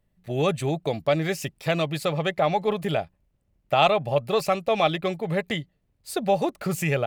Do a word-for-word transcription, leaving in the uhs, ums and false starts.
ପୁଅ ଯୋଉ କମ୍ପାନୀରେ ଶିକ୍ଷାନବିଶ ଭାବେ କାମ କରୁଥିଲା, ତା'ର ଭଦ୍ରଶାନ୍ତ ମାଲିକଙ୍କୁ ଭେଟି ସେ ବହୁତ ଖୁସି ହେଲା।